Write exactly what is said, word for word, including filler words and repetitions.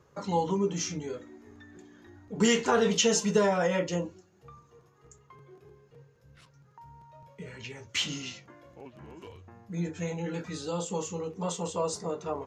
haklı olduğumu düşünüyorum. O bıyıkları bir kes bir daha Ercan. Ercan pi. Bir peynirli pizza, sos unutma, sosu asla tamam.